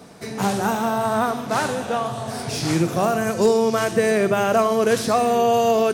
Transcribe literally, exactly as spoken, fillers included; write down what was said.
علم بردار شیرخواره اومده برار شاد